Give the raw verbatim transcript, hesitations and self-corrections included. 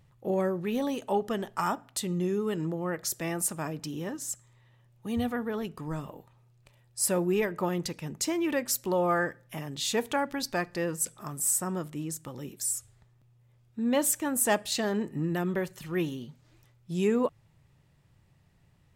or really open up to new and more expansive ideas, we never really grow. So we are going to continue to explore and shift our perspectives on some of these beliefs. Misconception number three. You